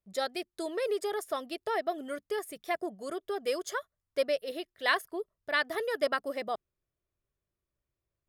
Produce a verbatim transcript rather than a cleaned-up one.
ଯଦି ତୁମେ ନିଜର ସଙ୍ଗୀତ ଏବଂ ନୃତ୍ୟ ଶିକ୍ଷାକୁ ଗୁରୁତ୍ୱ ଦେଉଛ, ତେବେ ଏହି କ୍ଲାସ୍‌କୁ ପ୍ରାଧାନ୍ୟ ଦେବାକୁ ହେବ।